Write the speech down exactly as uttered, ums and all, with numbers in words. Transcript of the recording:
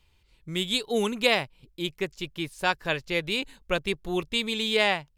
मिगी हून गै इक चकित्सा खर्चे दी प्रतिपूर्ति मिली ऐ।